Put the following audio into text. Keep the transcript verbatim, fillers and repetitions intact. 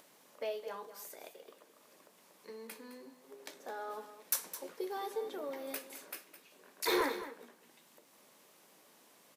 Beyonce. Mm-hmm. So, hope you guys enjoy it.